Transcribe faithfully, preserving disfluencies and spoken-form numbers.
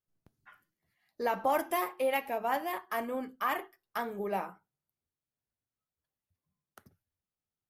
La porta era acabada en un arc angular.